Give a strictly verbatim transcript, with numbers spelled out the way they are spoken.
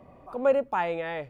ก็ไม่ได้ไปไง